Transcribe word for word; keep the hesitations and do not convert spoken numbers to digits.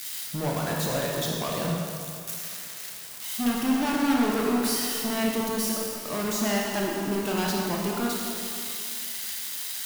Muovaneeko sua erityisen paljon? No kyllä varmaan niin yksi merkitys on se, että minkälaisen kotikas